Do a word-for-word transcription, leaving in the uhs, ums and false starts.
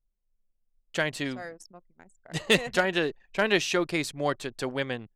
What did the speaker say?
trying to Sorry, I was smoking my cigar. trying to trying to showcase more to, to women